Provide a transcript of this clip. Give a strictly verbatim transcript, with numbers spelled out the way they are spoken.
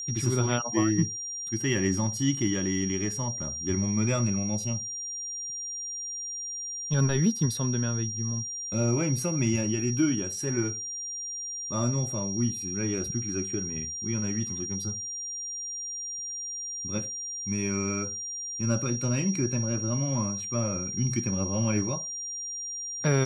Et Mais tu ce sont voudrais en voir une? des... Parce que tu sais, il y a les antiques et il y a les, les récentes, là. Il y a le monde moderne et le monde ancien. Il y en a huit, il me semble, de merveilles du monde. Euh, ouais, il me semble, mais il y a, il y a les deux. Il y a celle... euh, Bah non, enfin oui, c'est- là, il reste plus que les actuels, mais oui, il y en a huit, un truc comme ça. Bref. Mais euh, il y en a pas... T'en as une que t'aimerais vraiment... euh, je sais pas, euh, une que t'aimerais vraiment aller voir? Euh,